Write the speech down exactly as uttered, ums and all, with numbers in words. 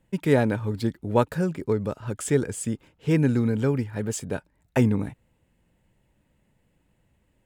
ꯃꯤꯑꯣꯏ ꯀꯌꯥꯅ ꯍꯧꯖꯤꯛ ꯋꯥꯈꯜꯒꯤ ꯑꯣꯏꯕ ꯍꯛꯁꯦꯜ ꯑꯁꯤ ꯍꯦꯟꯅ ꯂꯨꯅ ꯂꯧꯔꯤ ꯍꯥꯏꯕꯁꯤꯗ ꯑꯩ ꯅꯨꯡꯉꯥꯏ꯫